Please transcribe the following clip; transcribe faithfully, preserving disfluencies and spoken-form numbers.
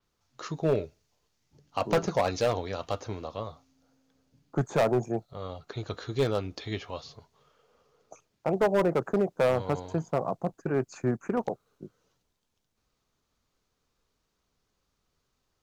크고 아파트가 음. 아니잖아 거기 아파트 문화가. 그치 아니지. 아 그러니까 그게 난 되게 좋았어. 땅덩어리가 크니까 어. 사실상 아파트를 지을 필요가 없고.